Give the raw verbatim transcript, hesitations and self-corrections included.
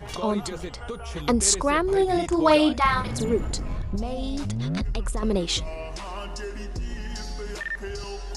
onto it, and scrambling a little way down its root, made an examination.